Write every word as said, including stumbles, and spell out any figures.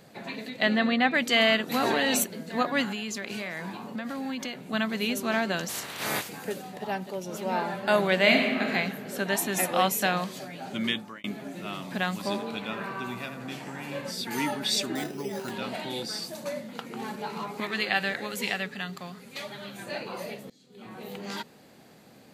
And then we never did, what was, what were these right here? Remember when we did went over these? What are those? Peduncles as well. Oh, were they? Okay. So this is also the midbrain. Um, peduncle. Was it peduncle? Did we have a midbrain? Cerebral, cerebral peduncles. What were the other? What was the other peduncle?